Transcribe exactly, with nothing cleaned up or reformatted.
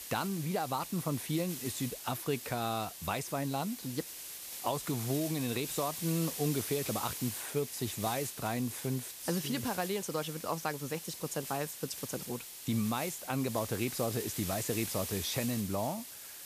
Dann, wieder erwarten von vielen, ist Südafrika Weißweinland. Yep. Ausgewogen in den Rebsorten, ungefähr, ich glaube achtundvierzig weiß, dreiundfünfzig. Also viele Parallelen zu Deutschland, ich würde auch sagen so sechzig Prozent weiß, vierzig Prozent rot. Die meist angebaute Rebsorte ist die weiße Rebsorte Chenin Blanc.